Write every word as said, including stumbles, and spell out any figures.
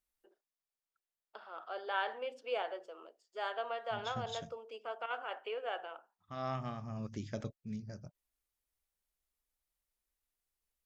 हाँ, और लाल मिर्च भी आधा चम्मच, ज्यादा मत डालना अच्छा वरना अच्छा। तुम तीखा कहाँ खाते हो ज्यादा। हाँ हाँ हाँ, वो तीखा तो नहीं खाता।